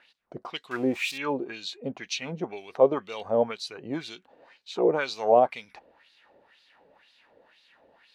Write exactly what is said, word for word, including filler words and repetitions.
The Click Release Shield is interchangeable with other Bell helmets that use it, so it has the locking